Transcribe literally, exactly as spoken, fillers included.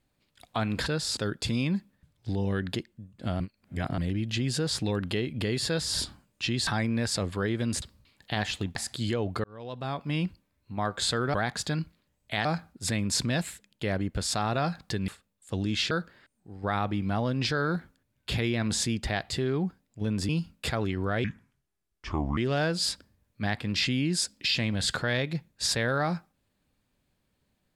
Uncas, thirteen. Lord, um, maybe Jesus, Lord Ga- Gasus, Jesus, Highness of Ravens, Ashley, Yo Girl About Me, Mark Serta, Braxton, Ada, Zane Smith, Gabby Posada, Denise, Felicia, Robbie Mellinger, K M C Tattoo, Lindsay, Kelly Wright, Tereles, Mac and Cheese, Seamus Craig, Sarah,